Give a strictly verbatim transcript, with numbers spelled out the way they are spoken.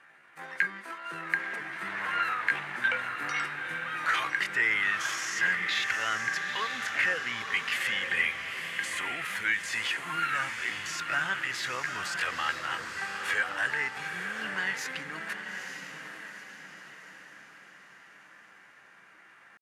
Cocktails, Sandstrand und Karibik-Feeling. So fühlt sich Urlaub im Spa-Resort Mustermann an. Für alle, die niemals genug